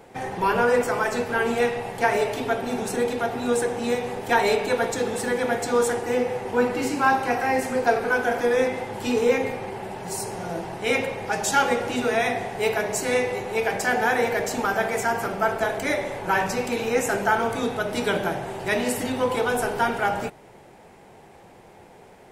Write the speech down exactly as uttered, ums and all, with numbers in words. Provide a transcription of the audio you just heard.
मानव एक सामाजिक प्राणी है। क्या एक की पत्नी दूसरे की पत्नी हो सकती है? क्या एक के बच्चे दूसरे के बच्चे हो सकते हैं? वो इतनी सी बात कहता है इसमें कल्पना करते हुए कि एक एक अच्छा व्यक्ति जो है एक अच्छे एक अच्छा नर एक अच्छी मादा के साथ संपर्क करके राज्य के लिए संतानों की उत्पत्ति करता है, यानी स्त्री को केवल संतान प्राप्ति